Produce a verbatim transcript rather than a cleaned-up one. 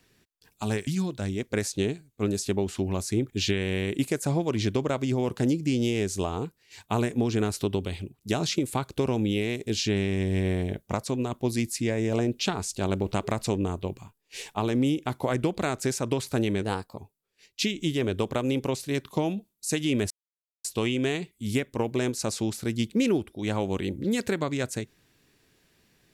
Ale výhoda je presne, plne s tebou súhlasím, že i keď sa hovorí, že dobrá výhovorka nikdy nie je zlá, ale môže nás to dobehnúť. Ďalším faktorom je, že pracovná pozícia je len časť, alebo tá pracovná doba. Ale my ako aj do práce sa dostaneme dáko. Či ideme dopravným prostriedkom, sedíme, stojíme, je problém sa sústrediť minútku, ja hovorím, netreba viacej.